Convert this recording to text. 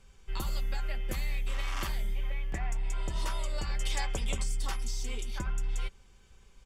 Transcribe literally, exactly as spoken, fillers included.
All about that bag, it ain't nothing. Whole lot capping, you just talking shit.